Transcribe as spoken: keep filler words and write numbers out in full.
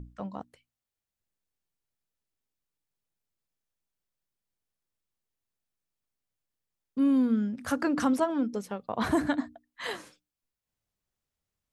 것 같아. 음, 가끔 감상문도 적어.